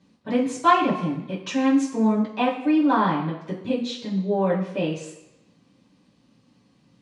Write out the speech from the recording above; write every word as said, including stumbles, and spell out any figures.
But in spite of him, it transformed every line of the pinched and worn face.